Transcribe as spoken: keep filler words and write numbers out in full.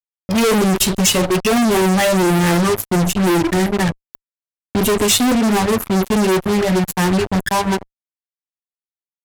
Je, ni mchekeshaji gani ambaye ni maarufu nchini Uganda? Mchekeshaji maarufu nchini Uganda anafahamika kama